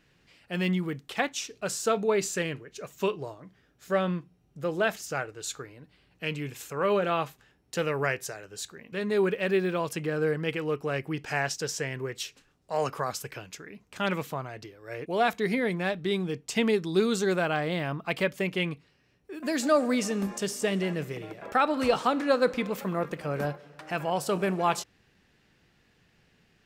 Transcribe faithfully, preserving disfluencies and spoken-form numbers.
And then you would catch a Subway sandwich, a foot long, from the left side of the screen, and you'd throw it off to the right side of the screen. Then they would edit it all together and make it look like we passed a sandwich all across the country. Kind of a fun idea, right? Well, after hearing that, being the timid loser that I am, I kept thinking, there's no reason to send in a video. Probably a hundred other people from North Dakota have also been watching